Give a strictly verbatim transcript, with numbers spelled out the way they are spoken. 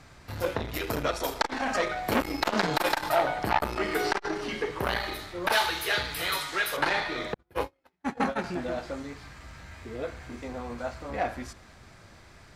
Put the gill nuts on. Take off. We can keep it cracking. Valley Yak Hounds grip a macking. Invest in uh, some of these? You would? You think I'll invest on? Yeah, if you